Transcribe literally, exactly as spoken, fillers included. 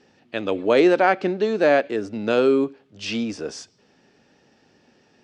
And the way that I can do that is know Jesus.